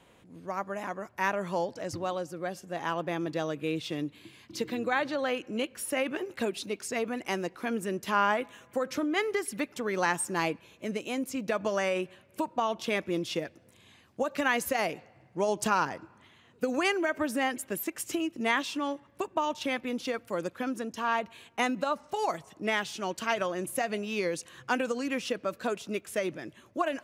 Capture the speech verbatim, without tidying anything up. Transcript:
Robert Adderholt, as well as the rest of the Alabama delegation, to congratulate Nick Saban, Coach Nick Saban, and the Crimson Tide for a tremendous victory last night in the N C double A football championship. What can I say? Roll Tide. The win represents the sixteenth National Football Championship for the Crimson Tide and the fourth national title in seven years under the leadership of Coach Nick Saban. What an